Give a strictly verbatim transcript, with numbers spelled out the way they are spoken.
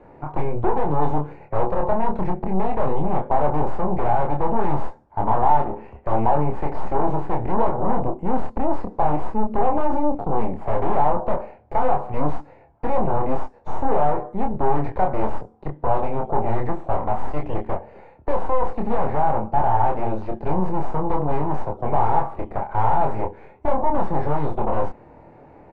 A endovenoso é o tratamento de primeira linha para a versão grave da doença. A malária é um mal infeccioso febril agudo e os principais sintomas incluem febre alta, calafrios, tremores, suor e dor de cabeça, que podem ocorrer de forma cíclica. Pessoas que viajaram para áreas de transmissão da doença, como a África, a Ásia e algumas regiões do Brasil,